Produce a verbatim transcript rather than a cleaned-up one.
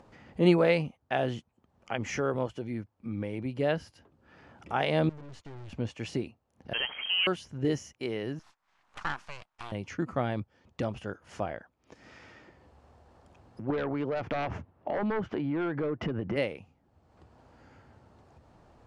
Anyway, as I'm sure most of you maybe guessed, I am the mysterious Mister C. Of course, this is a true crime dumpster fire. Where we left off almost a year ago to the day,